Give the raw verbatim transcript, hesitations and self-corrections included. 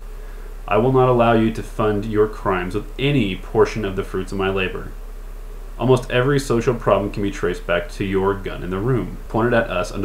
I will not allow you to fund your crimes with any portion of the fruits of my labor. Almost every social problem can be traced back to your gun in the room, pointed at us under